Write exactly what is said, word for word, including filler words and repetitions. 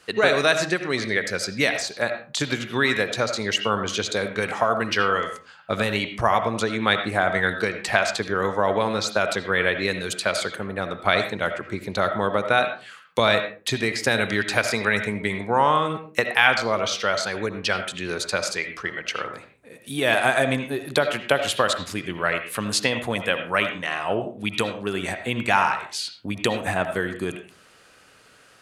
Right. Well, that's a different reason to get tested. Yes, uh, to the degree that testing your sperm is just a good harbinger of of any problems that you might be having, or a good test of your overall wellness, that's a great idea. And those tests are coming down the pike, and Doctor P can talk more about that. But to the extent of your testing for anything being wrong, it adds a lot of stress, and I wouldn't jump to do those testing prematurely. Yeah, I mean, Doctor Doctor Spar is completely right from the standpoint that right now we don't really have, in guys, we don't have very good